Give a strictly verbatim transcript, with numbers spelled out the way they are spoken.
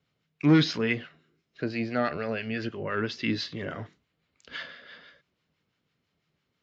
loosely, because he's not really a musical artist. He's, you know,